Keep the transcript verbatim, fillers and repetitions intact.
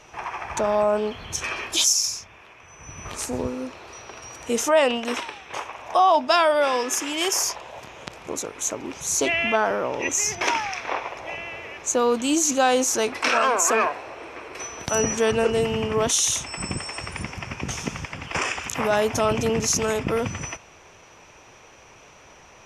Don't. Yes! For a friend. Oh, barrels! See this? Those are some sick barrels. So these guys like want some adrenaline rush by taunting the sniper.